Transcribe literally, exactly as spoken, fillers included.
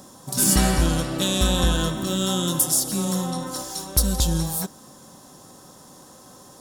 December air burns the skin, touch of